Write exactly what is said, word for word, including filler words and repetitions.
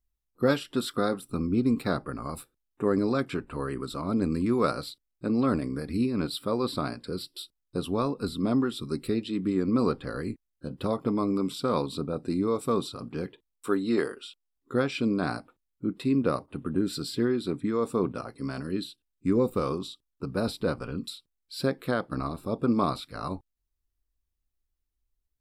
Gresh describes them meeting Kaprinoff during a lecture tour he was on in the U S and learning that he and his fellow scientists, as well as members of the K G B and military, had talked among themselves about the U F O subject for years. Gresh and Knapp, who teamed up to produce a series of U F O documentaries, U F Os, The Best Evidence, set Kaprinoff up in Moscow